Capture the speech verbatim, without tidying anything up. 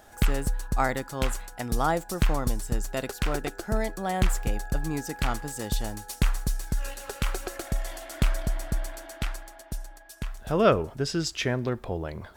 articles, and live performances that explore the current landscape of music composition. Hello, this is Chandler Poling.